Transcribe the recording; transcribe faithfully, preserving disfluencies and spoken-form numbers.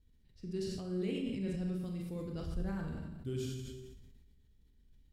zit dus alleen in het hebben van die voorbedachte raden. Dus